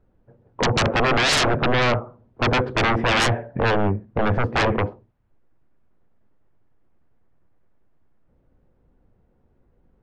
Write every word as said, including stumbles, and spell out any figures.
compartirlo más, cómo fue tu experiencia en, en esos tiempos.